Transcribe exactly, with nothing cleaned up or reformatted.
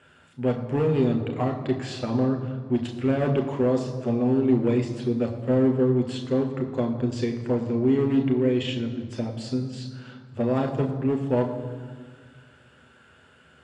But brilliant Arctic summer, which flared across the lonely wastes with a fervor which strove to compensate for the weary duration of its absence, the life of Blue Flock